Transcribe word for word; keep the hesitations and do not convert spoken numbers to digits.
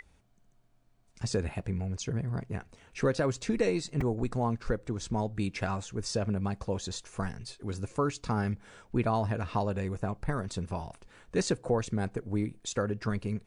I said a happy moment survey, right? Yeah. She writes, I was two days into a week-long trip to a small beach house with seven of my closest friends. It was the first time we'd all had a holiday without parents involved. This, of course, meant that we started drinking